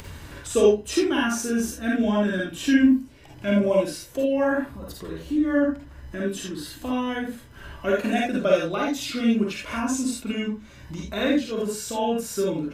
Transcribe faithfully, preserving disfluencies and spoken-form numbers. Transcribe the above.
So two masses, M one and M two. M one is four, let's put it here. M two is five, are connected by a light string which passes through the edge of the solid cylinder.